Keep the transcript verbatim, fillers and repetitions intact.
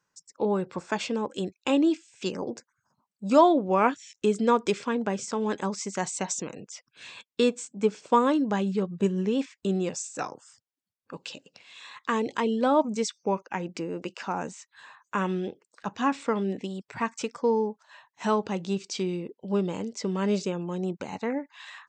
or a professional in any field, your worth is not defined by someone else's assessment. It's defined by your belief in yourself. Okay. And I love this work I do because um, apart from the practical help I give to women to manage their money better,